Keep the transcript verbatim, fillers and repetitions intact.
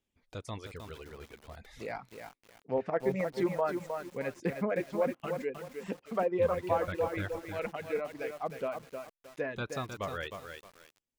That sounds like that a sounds really, really good plan. Yeah, yeah. Well, talk to well, me in two months, months when it's when it's one hundred. By the end of five years, one hundred, I'll be like, I'm done. I'm done. Dead. That sounds about right.